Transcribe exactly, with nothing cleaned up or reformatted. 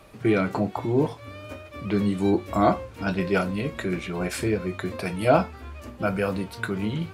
Puis un concours de niveau un, un des derniers que j'aurais fait avec Tania, ma Bernadette Colli,